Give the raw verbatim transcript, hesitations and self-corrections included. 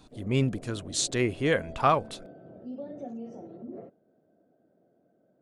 You mean because we stay here in Tarleton?